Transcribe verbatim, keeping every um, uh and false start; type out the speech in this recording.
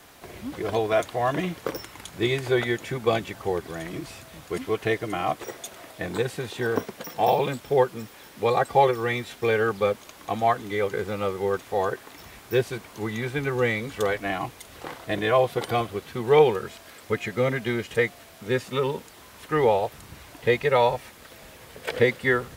You hold that for me. These are your two bungee cord reins, which we'll take them out. And this is your all-important, well, I call it range splitter, but a martingale is another word for it. This is, we're using the rings right now, and it also comes with two rollers. What you're going to do is take this little screw off, take it off, take your